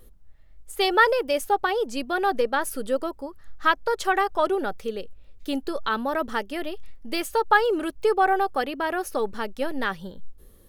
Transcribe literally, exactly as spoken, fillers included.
ସେମାନେ ଦେଶ ପାଇଁ ଜୀବନ ଦେବା ସୁଯୋଗକୁ ହାତଛଡ଼ା କରୁନଥିଲେ, କିନ୍ତୁ ଆମର ଭାଗ୍ୟରେ ଦେଶ ପାଇଁ ମୃତ୍ୟୁବରଣ କରିବାର ସୌଭାଗ୍ୟ ନାହିଁ ।